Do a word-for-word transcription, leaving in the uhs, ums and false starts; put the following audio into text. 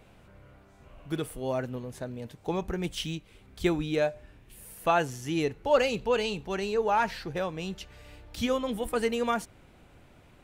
God of War no lançamento, como eu prometi que eu ia fazer. Porém, porém, porém, eu acho realmente que eu não vou fazer nenhuma